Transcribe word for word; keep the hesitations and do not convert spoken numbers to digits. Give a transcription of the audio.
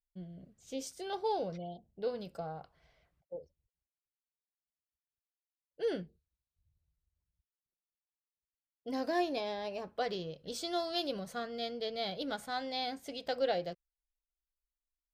うん。支出の方をね、どうにか、こう、うん。長いね。やっぱり。石の上にもさんねんでね、今さんねん過ぎたぐらいだ。